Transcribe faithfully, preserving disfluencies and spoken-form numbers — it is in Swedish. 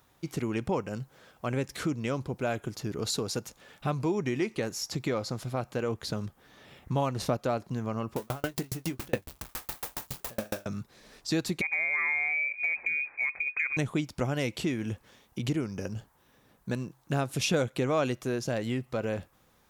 jätterolig på den. Och han är väldigt kunnig om populärkultur och så. Så att han borde ju lyckas, tycker jag, som författare och som manusförfattare och allt nu vad han håller på. Men han har inte riktigt gjort det. Um, så jag tycker han är skitbra. Han är kul i grunden. Men när han försöker vara lite så här djupare